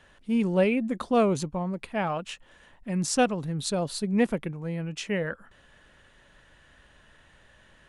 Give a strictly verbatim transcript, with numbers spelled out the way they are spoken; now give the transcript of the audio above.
He laid the clothes upon the couch and settled himself significantly in a chair.